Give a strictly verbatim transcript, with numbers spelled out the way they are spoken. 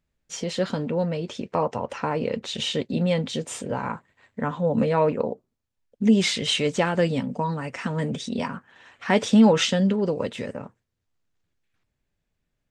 其实很多媒体报道它也只是一面之词啊，然后我们要有历史学家的眼光来看问题呀，还挺有深度的，我觉得。